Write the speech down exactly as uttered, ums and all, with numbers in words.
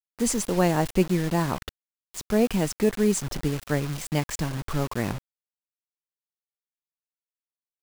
This is the way I figure it out. Sprague has good reason to be afraid he's next on the program.